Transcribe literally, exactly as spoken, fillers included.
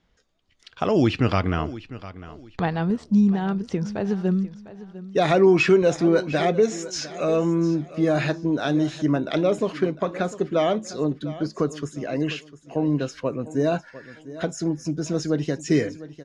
Hallo, ich bin Ragnar. Mein Name ist Nina, beziehungsweise Wim. Ja, hallo, schön, dass du da bist. Ähm, wir hatten eigentlich jemand anders noch für den Podcast geplant und du bist kurzfristig eingesprungen, das freut uns sehr. Kannst du uns ein bisschen was über dich erzählen?